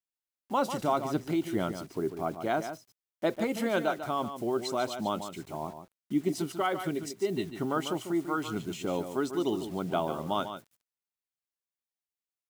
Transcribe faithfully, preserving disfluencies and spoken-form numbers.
Monster Talk is a Patreon-supported podcast. At patreon.com forward slash Monster Talk, you can subscribe to an extended, commercial-free version of the show for as little as one dollar a month.